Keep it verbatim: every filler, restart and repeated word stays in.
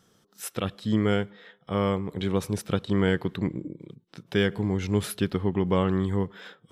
ztratíme a když vlastně ztratíme jako tu, ty jako možnosti toho globálního